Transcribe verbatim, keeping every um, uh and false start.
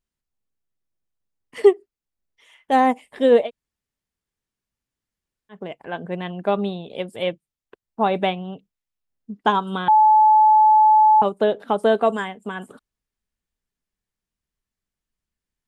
ใช่ คือไอ้ มากเลยอะ หลังจากนั้นก็มี เอฟ เอฟ พอยต์แบงก์ ตาม มา เคาน์เตอร์ เคาน์เตอร์ก็มา มา